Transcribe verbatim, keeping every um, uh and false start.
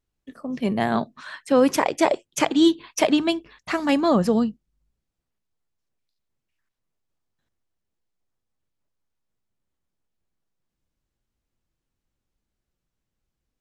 Không thể nào. Trời ơi, chạy chạy chạy đi, chạy đi Minh, thang máy mở rồi.